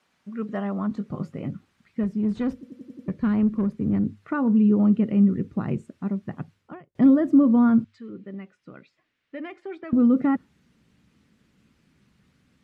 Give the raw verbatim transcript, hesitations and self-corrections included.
group that I want to post in, because it's just a time posting and probably you won't get any replies out of that. All right, and let's move on to the next source. The next source that we'll look at